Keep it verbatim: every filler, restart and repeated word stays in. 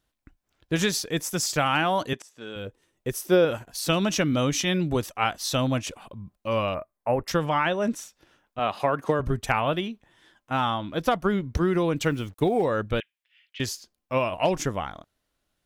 There's just, it's the style. It's the, it's the, so much emotion with uh, so much uh, ultra violence, uh, hardcore brutality. Um, it's not br- brutal in terms of gore, but just uh, ultra violent.